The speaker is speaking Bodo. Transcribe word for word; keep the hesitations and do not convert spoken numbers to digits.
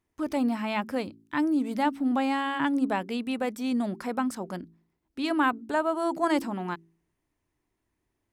फोथायनो हायाखै आंनि बिदा फंबायआ आंनि बागै बेबादि नंखाय बांसावगोन। बेयो माब्लाबाबो गनायथाव नङा!